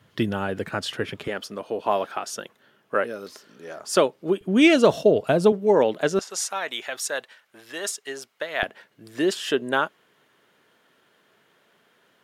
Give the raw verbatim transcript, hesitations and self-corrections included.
deny the concentration camps and the whole Holocaust thing, right? Yeah, that's, yeah. So we, we as a whole, as a world, as a society have said, this is bad. This should not